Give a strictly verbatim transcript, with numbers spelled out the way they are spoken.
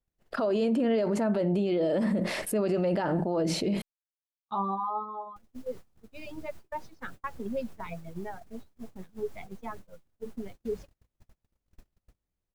口音听着也不像本地人，所以我就没敢过去。哦，就是我觉得应该批发市场它肯定会宰人的，但是它可能会宰的价格不出来，有些